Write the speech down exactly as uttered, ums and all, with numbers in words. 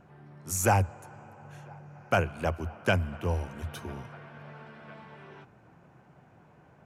زد بر لب و دندان تو.